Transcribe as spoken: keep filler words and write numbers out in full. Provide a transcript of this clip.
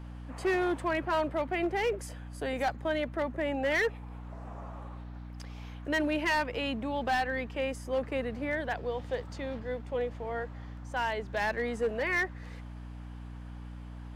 two twenty pound propane tanks, so you got plenty of propane there. And then we have a dual battery case located here that will fit two Group twenty-four size batteries in there.